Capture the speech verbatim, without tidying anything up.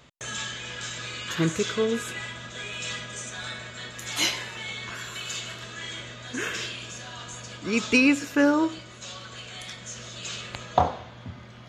Tentacles. Eat these, Phil.